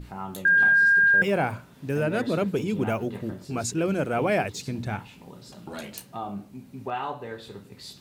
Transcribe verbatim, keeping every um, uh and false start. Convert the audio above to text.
Naira da zanen murabba'i guda uku masu launin rawaya a cikinta.